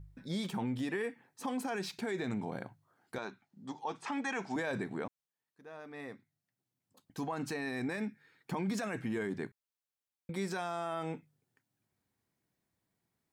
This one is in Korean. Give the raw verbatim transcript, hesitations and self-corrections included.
이 경기를 성사를 시켜야 되는 거예요. 그러니까 누, 어, 상대를 구해야 되고요. 그 다음에 두 번째는 경기장을 빌려야 되고, 경기장